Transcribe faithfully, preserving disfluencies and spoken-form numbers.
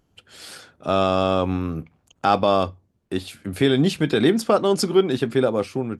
Ähm, aber ich empfehle nicht mit der Lebenspartnerin zu gründen. Ich empfehle aber schon mit